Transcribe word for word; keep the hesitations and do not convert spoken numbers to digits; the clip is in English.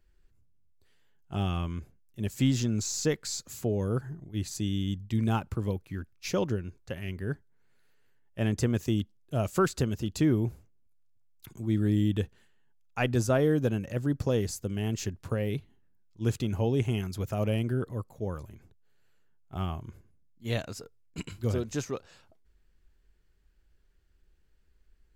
Um, in Ephesians six four, we see, do not provoke your children to anger. And in Timothy, uh, First Timothy two, we read, I desire that in every place the man should pray, lifting holy hands without anger or quarreling. Um, yeah. So, go so ahead. just... Re-